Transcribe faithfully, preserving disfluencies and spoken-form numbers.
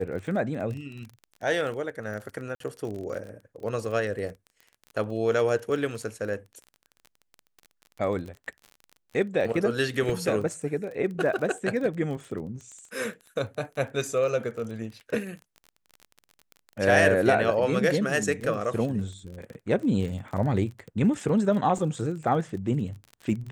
الفيلم قديم قوي. امم ايوه، انا بقول لك انا فاكر ان انا شفته آه، وانا صغير يعني. طب ولو هتقول لي مسلسلات هقول لك ابدأ وما كده، تقوليش جيم اوف ابدأ ثرونز. بس كده، ابدأ بس كده بجيم اوف ثرونز. لسه اقول لك ما تقوليش. مش آه عارف لا يعني، لا هو ما جيم جاش معايا جيم سكه، جيم ما اوف اعرفش ليه. ثرونز يا ابني، حرام عليك، جيم اوف ثرونز ده من اعظم المسلسلات اللي اتعملت في الدنيا، في